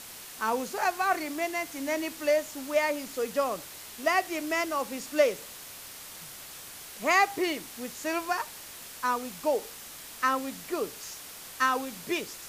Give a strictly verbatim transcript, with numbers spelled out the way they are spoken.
And whosoever remaineth in any place where he sojourned, let the men of his place help him with silver and with gold and with goods and with beasts